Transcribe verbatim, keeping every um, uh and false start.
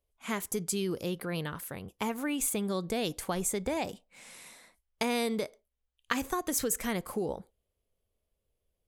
have to do a grain offering every single day, twice a day. And I thought this was kind of cool.